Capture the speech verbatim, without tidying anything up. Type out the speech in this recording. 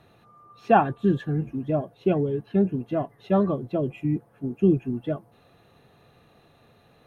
夏志诚主教，现为天主教香港教区辅助主教。